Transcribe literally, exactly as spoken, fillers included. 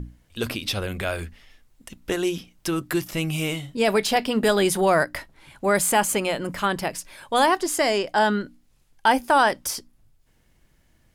look at each other and go, did Billy do a good thing here? Yeah, we're checking Billy's work. We're assessing it in the context. Well, I have to say, um, I thought